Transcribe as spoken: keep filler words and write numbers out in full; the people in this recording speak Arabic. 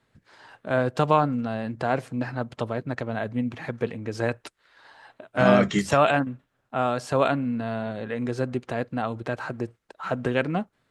آه، طبعا آه، انت عارف ان احنا بطبيعتنا كبني ادمين بنحب الانجازات. اه، آه، اكيد. سواء آه، سواء آه، الانجازات دي بتاعتنا او بتاعت حد حد غيرنا.